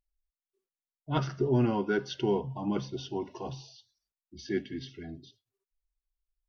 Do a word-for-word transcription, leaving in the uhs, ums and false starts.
"Ask the owner of that store how much the salt costs," he said to his friends.